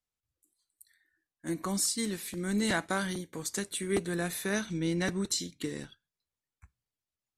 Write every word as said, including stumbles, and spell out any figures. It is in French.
Un concile fut mené à Paris pour statuer de l'affaire mais n'aboutit guère.